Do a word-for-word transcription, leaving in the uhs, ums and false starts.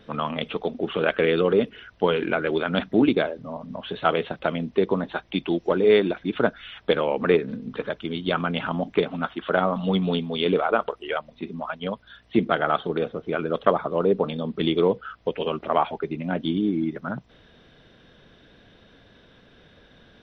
no han hecho concurso de acreedores, pues la deuda no es pública, no, no se sabe exactamente con exactitud cuál es la cifra, pero hombre, desde aquí ya manejamos que es una cifra muy, muy, muy elevada, porque lleva muchísimos años sin pagar la seguridad social de los trabajadores, poniendo en peligro pues, todo el trabajo que tienen allí y demás.